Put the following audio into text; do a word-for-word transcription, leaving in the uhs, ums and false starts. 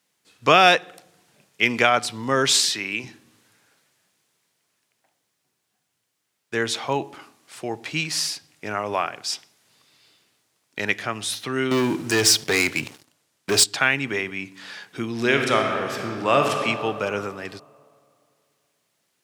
But in God's mercy, there's hope for peace in our lives. And it comes through this baby, this tiny baby who lived on earth, who loved people better than they deserved.